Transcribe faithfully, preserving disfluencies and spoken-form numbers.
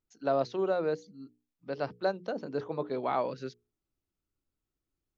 la basura, ves, ves las plantas, entonces como que wow, o sea, es